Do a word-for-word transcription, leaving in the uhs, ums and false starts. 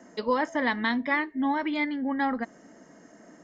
Cuando llegó a Salamanca no había ninguna organización.